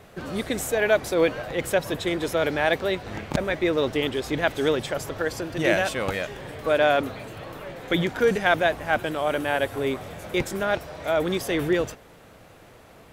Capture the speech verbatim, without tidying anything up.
You can set it up so it accepts the changes automatically. That might be a little dangerous. You'd have to really trust the person to yeah, do that. Yeah, sure, yeah. But, um, but you could have that happen automatically. It's not, uh, when you say real time,